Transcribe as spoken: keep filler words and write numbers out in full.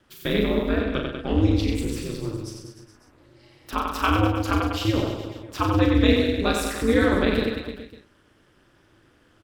fade a little bit, but only Jesus heals wounds. Time, time, will, time will heal. Time will maybe make it less clear or make it